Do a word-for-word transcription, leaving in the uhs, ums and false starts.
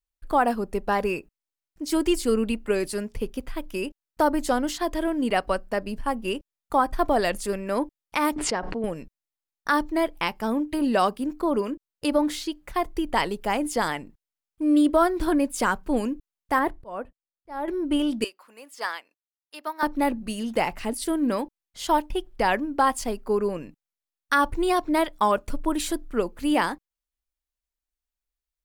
করা হতে পারে। যদি জরুরি প্রয়োজন থেকে থাকে তবে জনসাধারণ নিরাপত্তা বিভাগে কথা বলার জন্য এক চাপুন। আপনার অ্যাকাউন্টে লগ ইন করুন এবং শিক্ষার্থী তালিকায় যান। নিবন্ধনে চাপুন, তারপর টার্ম বিল দেখুনে যান এবং আপনার বিল দেখার জন্য সঠিক টার্ম বাছাই করুন। আপনি আপনার অর্থ পরিশোধ প্রক্রিয়া